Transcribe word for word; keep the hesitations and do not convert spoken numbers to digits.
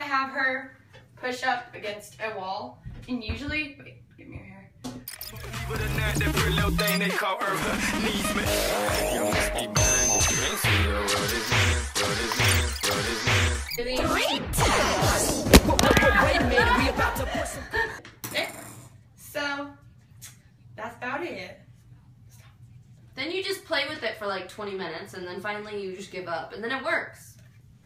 I have her push up against a wall, and usually, wait, give me your hair. Okay, so that's about it. Then you just play with it for like twenty minutes, and then finally you just give up, and then it works.